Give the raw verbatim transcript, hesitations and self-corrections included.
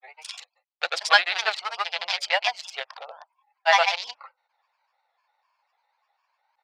Посмотрите, что сегодня я на тебя зеркало. А